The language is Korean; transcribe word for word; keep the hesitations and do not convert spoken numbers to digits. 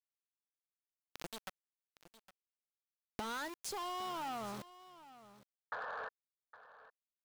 많죠.